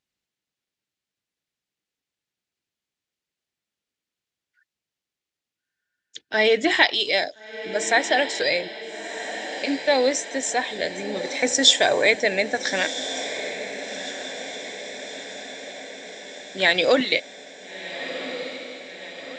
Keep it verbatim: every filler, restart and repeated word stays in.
هي دي حقيقة، بس عايزة أسألك سؤال، أنت وسط السحلة دي ما بتحسّش في أوقات إن أنت اتخنقت؟ يعني قُل لي.